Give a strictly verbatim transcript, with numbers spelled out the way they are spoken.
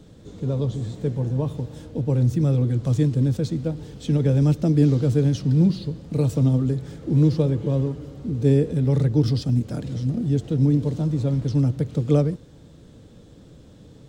que la dosis esté por debajo o por encima de lo que el paciente necesita, sino que además también lo que hacen es un uso razonable, un uso adecuado de los recursos sanitarios, ¿no? Y esto es muy importante y saben que es un aspecto clave.